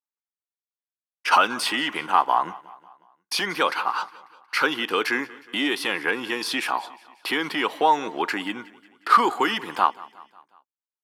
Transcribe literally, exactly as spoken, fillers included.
臣启禀大王，经调查，臣已得知叶县人烟稀少，天地荒芜之因，特回禀大王。